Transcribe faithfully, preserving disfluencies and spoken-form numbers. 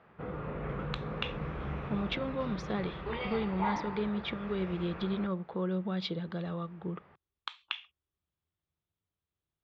Omucungwa omusale guli mu maaso g'emicungwa ebiri egirina obukoola obwa kiragala waggulu.